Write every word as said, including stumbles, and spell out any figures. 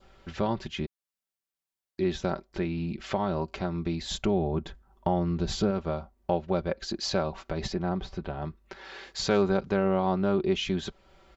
advantage is that the file can be stored on the server of WebEx itself, based in Amsterdam, so that there are no issues